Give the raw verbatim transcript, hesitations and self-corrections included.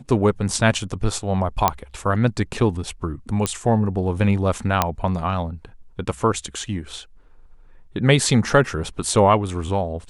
the whip and snatched at the pistol in my pocket, for I meant to kill this brute, the most formidable of any left now upon the island, at the first excuse. It may seem treacherous, but so I was resolved.